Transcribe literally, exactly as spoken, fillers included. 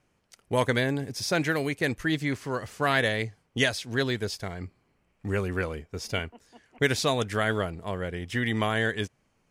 Welcome in. It's a Sun Journal Weekend preview for a Friday. Yes, really this time. Really, really this time. We had a solid dry run already. Judy Meyer is